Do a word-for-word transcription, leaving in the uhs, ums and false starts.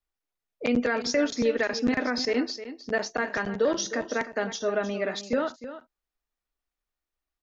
Entre els seus llibres més recents destaquen dos que tracten sobre migració i refugi.